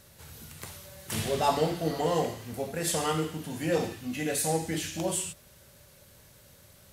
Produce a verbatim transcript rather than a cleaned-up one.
Eu vou dar mão com mão e vou pressionar meu cotovelo em direção ao pescoço